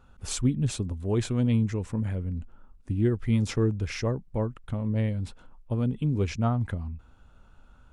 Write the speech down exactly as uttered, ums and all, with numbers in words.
the sweetness of the voice of an angel from heaven, the Europeans heard the sharp barked commands of an English non-com.